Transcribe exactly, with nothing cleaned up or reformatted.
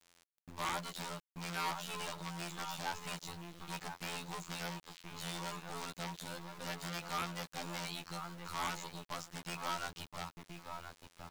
बाधित मीनाक्षी ने उन्नीस सौ छियासी एक तेलुगु फिल्म जीवन पोलकम रजनीकांत कन्या एक खास उपस्थिति गाना किया।